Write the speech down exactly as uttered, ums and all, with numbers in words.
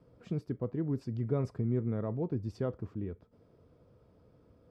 В сущности, потребуется гигантская мирная работа десятков лет.